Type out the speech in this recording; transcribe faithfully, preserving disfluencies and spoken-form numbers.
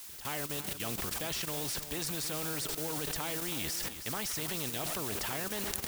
Retirement, young professionals, business owners, or retirees. Am I saving enough for retirement?